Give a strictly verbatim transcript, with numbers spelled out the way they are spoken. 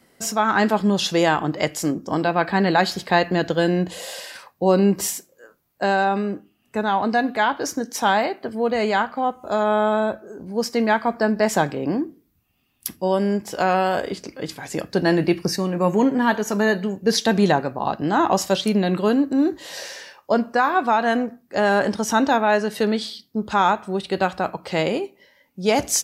Es war einfach nur schwer und ätzend und da war keine Leichtigkeit mehr drin. Und ähm, genau, und dann gab es eine Zeit, wo der Jakob, äh, wo es dem Jakob dann besser ging. Und äh, ich, ich weiß nicht, ob du deine Depression überwunden hattest, aber du bist stabiler geworden, ne? Aus verschiedenen Gründen. Und da war dann äh, interessanterweise für mich ein Part, wo ich gedacht habe, okay, jetzt